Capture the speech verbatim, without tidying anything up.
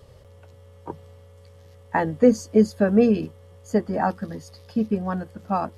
"And this is for me," said the alchemist, keeping one of the pots.